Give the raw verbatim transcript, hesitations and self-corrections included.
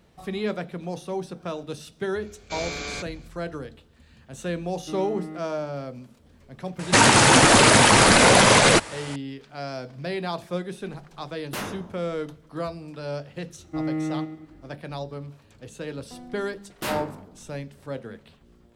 Finir vecka morso s'appelle The Spirit of Saint Frederick. And c'est un morceau, um, un composition. Et uh, Maynard Ferguson avait un super grand uh, hit avec ça, avec un album. Et c'est The Spirit of Saint Frederick.